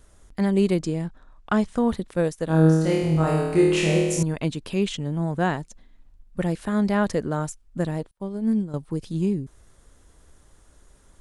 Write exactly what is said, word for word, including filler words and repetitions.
And Alida dear, I thought at first that I was saved by your good traits and your education and all that, but I found out at last that I had fallen in love with you.